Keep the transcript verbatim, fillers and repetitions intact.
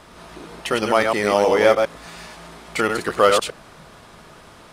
Turn the mic in all the way up. Turn up the compressor.